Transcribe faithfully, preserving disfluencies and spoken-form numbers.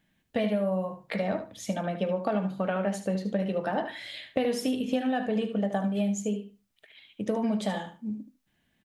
pero creo, si no me equivoco, a lo mejor ahora estoy súper equivocada, pero sí, hicieron la película también, sí, y tuvo mucha,